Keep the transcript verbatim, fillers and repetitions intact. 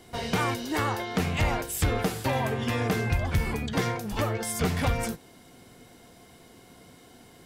I'm not the answer for you. We were so comfortable.